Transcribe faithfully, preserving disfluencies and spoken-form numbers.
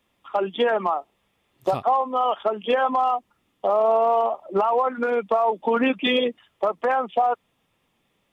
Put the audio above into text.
خلجیمه د قوم خلجیمه لاول مې په کولی کې په پنځه ساعت